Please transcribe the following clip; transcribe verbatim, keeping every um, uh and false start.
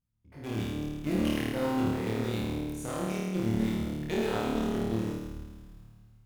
എനിക്ക് കിട്ടാവുന്ന വേദനയും സാങ്കേതിക വിദ്യയും എന്നെ അത്ഭുതപ്പെടുത്തുന്നു.